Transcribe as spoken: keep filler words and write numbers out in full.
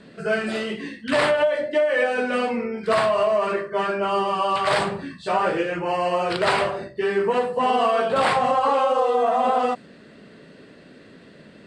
लेके अलमदार का नाम शाहे वाला के वफादार